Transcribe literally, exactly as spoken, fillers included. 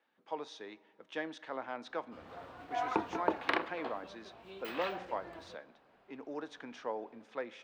policy of James Callaghan's government, which was to try to keep pay rises below five percent in order to control inflation.